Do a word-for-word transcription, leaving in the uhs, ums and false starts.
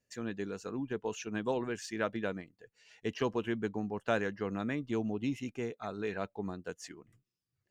della salute possono evolversi rapidamente e ciò potrebbe comportare aggiornamenti o modifiche alle raccomandazioni.